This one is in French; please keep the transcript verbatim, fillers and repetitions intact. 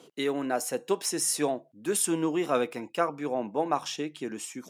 Et on a cette obsession de se nourrir avec un carburant bon marché qui est le sucre.